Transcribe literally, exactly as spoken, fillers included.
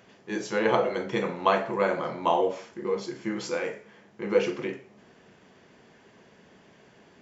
it's very hard to maintain a mic right at my mouth because it feels like maybe I should put it